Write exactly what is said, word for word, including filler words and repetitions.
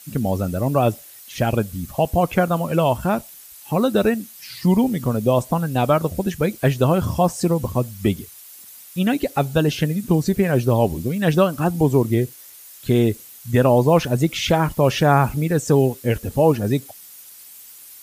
که مازندران را از شر دیوها پاک کردم و الی آخر. حالا داره شروع میکنه داستان نبرد خودش با یک اژدهای خاصی رو بخواد بگه. اینایی که اول شنیدید توصیف این اژدها بود و این اژدها اینقدر بزرگه که درازاش از یک شهر تا شهر میرسه و ارتفاعش از یک